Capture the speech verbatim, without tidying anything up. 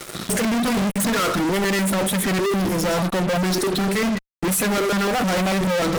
तो आती है मेरे हिसाब से फिर इजाद को डैमेज तो क्योंकि इससे मतलब होगा हाईलाइट होगा तो